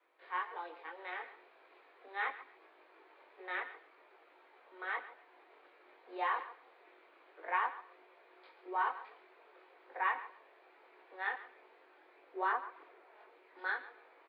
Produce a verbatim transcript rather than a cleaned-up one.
ค่ะลองอีกครั้งนะงัดนัดมัดยับรับวับรัดงักวับมัก